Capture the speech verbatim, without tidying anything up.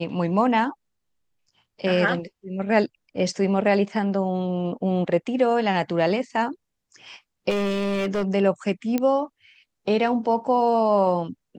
muy mona, eh, Ajá. donde estuvimos, real- estuvimos realizando un, un retiro en la naturaleza, eh, donde el objetivo era un poco